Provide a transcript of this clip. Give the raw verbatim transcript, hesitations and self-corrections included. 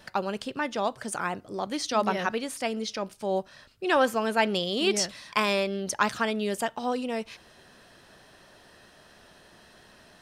I want to keep my job because I love this job. Yeah. I'm happy to stay in this job for, you know, as long as I need. Yeah. And I kind of knew, it's like, oh, you know,